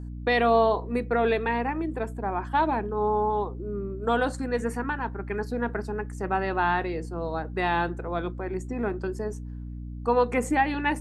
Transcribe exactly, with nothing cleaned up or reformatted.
Pero mi problema era mientras trabajaba, no, no los fines de semana, porque no soy una persona que se va de bares o de antro o algo por el estilo. Entonces, como que sí hay una